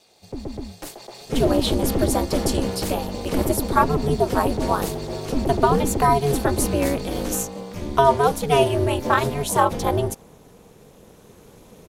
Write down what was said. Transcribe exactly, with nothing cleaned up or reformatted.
Situation is presented to you today because it's probably the right one. The bonus guidance from Spirit is, although today you may find yourself tending to